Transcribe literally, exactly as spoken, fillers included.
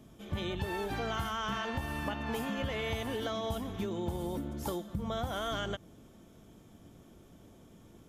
ให้ลูกหลานบัดนี้เล่นล้นอยู่สุขมา